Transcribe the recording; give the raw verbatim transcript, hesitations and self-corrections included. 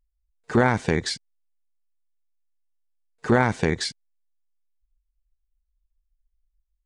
graphics, graphics,